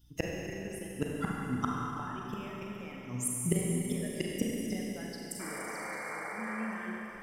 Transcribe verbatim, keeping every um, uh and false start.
with body care and candles. Then get a fifteen step budget towards one hundred ninety-nine